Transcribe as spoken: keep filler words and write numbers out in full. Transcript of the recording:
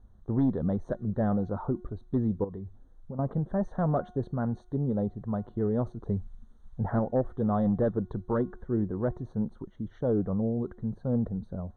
The reader may set me down as a hopeless busybody when I confess how much this man stimulated my curiosity, and how often I endeavoured to break through the reticence which he showed on all that concerned himself.